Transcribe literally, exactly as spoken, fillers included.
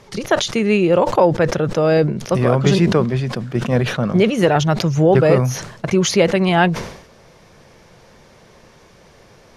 tridsaťštyri rokov, Petr, to je... To, jo, akože, beží to, beží to pekne rýchle. No. Nevyzeráš na to vôbec. Ďakujem. A ty už si aj tak nejak